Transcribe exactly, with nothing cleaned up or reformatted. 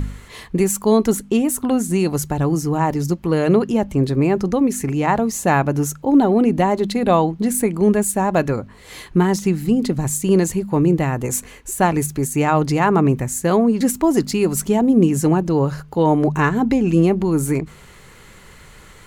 Descontos exclusivos para usuários do plano e atendimento domiciliar aos sábados ou na unidade Tirol, de segunda a sábado. Mais de vinte vacinas recomendadas, sala especial de amamentação e dispositivos que amenizam a dor, como a abelhinha Buse.